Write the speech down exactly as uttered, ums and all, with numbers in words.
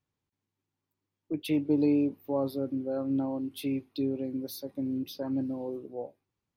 Uchee Bili was a well-known chief during the Second Seminole War.